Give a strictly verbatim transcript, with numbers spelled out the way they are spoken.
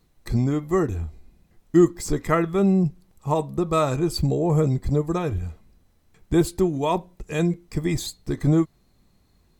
Knubbel. Uksekalven hadde bare små hønknubler. Det stod att en kvisteknubb.